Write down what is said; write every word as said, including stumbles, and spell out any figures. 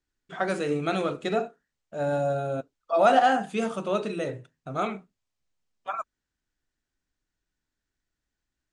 حاجه زي مانوال كده، آه، تبقى ورقه فيها خطوات اللاب. تمام.